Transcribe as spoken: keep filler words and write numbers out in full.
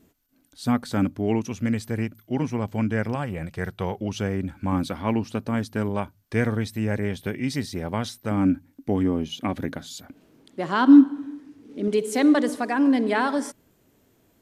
Saksan puolustusministeri Ursula von der Leyen kertoo usein maansa halusta taistella terroristijärjestö ISISiä vastaan Pohjois-Afrikassa. Wir haben im Dezember des vergangenen Jahres